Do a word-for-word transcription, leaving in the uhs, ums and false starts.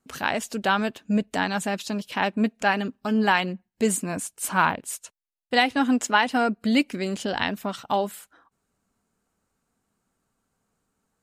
Preis du damit mit deiner Selbstständigkeit, mit deinem Online-Business zahlst. Vielleicht noch ein zweiter Blickwinkel einfach auf